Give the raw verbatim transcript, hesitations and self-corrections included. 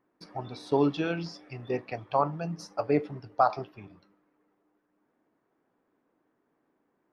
on the soldiers in their cantonments away from the battlefield.